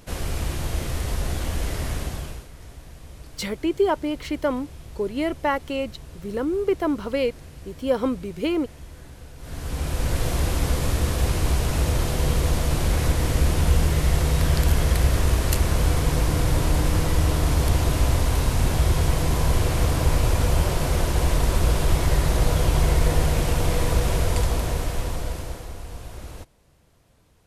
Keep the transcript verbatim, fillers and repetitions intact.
झटिति अपेक्षितं courier package विलम्बितं भवेत् इति अहं बिभेमि।